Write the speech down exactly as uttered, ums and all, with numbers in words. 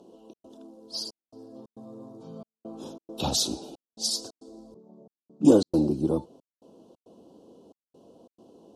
کسی نیست. بیا زندگی را